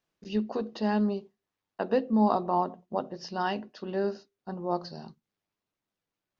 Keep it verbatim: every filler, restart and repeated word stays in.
If you could tell me a bit more about what it's like to live and work there.